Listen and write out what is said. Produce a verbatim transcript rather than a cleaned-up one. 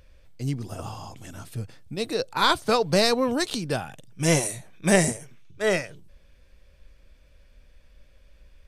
And you be like, oh, man, I feel... Nigga, I felt bad when Ricky died. Man, man, man.